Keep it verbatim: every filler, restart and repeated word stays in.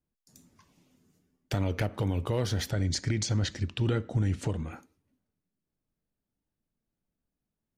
Tant el cap com el cos estan inscrits amb escriptura cuneïforme.